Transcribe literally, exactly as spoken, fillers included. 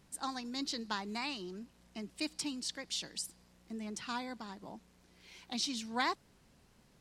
It's only mentioned by name in fifteen scriptures in the entire Bible. And she's wrapped